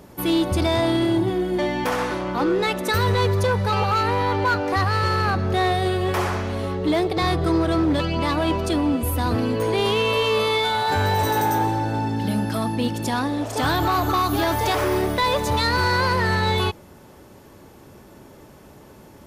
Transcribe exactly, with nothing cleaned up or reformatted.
si chơi hôm nay cho đây chú công hoa mọc khắp đời lớn cái đời cùng rung lật đau chung dòng kia đừng có bị cho cho bọc bọc dọc chân tới ngay